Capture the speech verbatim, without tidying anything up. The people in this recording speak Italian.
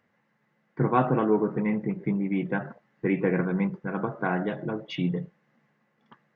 Trovato la luogotenente in fin di vita, ferita gravemente nella battaglia, la uccide.